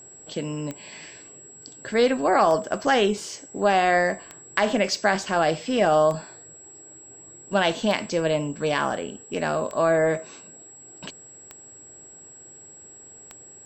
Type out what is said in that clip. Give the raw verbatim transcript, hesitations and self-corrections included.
can create a world, a place where I can express how I feel when I can't do it in reality, you know, or